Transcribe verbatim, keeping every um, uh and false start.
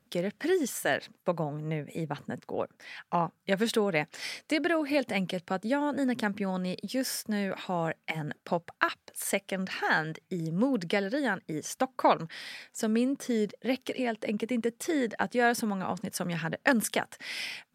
sockerpriser på gång nu i Vattnet går. Ja, jag förstår det. Det beror helt enkelt på att jag, Nina Campioni, just nu har en pop-up second hand i Modgallerian i Stockholm. Så min tid räcker helt enkelt inte tid att göra så många avsnitt som jag hade önskat.